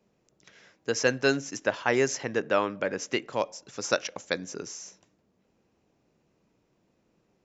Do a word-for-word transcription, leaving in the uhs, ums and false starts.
The sentence is the highest handed down by the State Courts for such offences